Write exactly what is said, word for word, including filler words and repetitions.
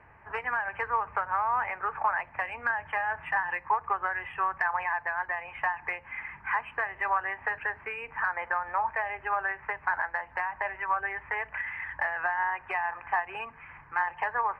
بین مراکز استان‌ها امروز خنک‌ترین مرکز شهر کرد گزارش شد. دمای حداقل در این شهر به هشت درجه بالای صفر رسید، همدان نه درجه بالای صفر، فنندج ده درجه بالای صفر و گرمترین مرکز